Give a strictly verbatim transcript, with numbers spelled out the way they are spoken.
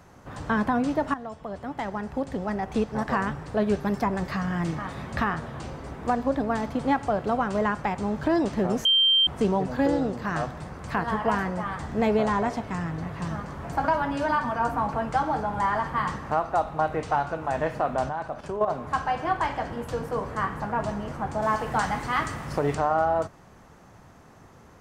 ทางพิพิธภัณฑ์เราเปิดตั้งแต่วันพุธถึงวันอาทิตย์นะคะเราหยุดวันจันทร์อังคารค่ะวันพุธถึงวันอาทิตย์เนี่ยเปิดระหว่างเวลาแปดโมงครึ่งถึงสี่โมงครึ่งค่ะค่ะทุกวันในเวลาราชการนะคะสำหรับวันนี้เวลาของเราสองคนก็หมดลงแล้วล่ะค่ะครับกลับมาติดตามกันใหม่ในสัปดาห์หน้ากับช่วงขับไปเที่ยวไปกับอีซูซูค่ะสำหรับวันนี้ขอตัวลาไปก่อนนะคะสวัสดีครับ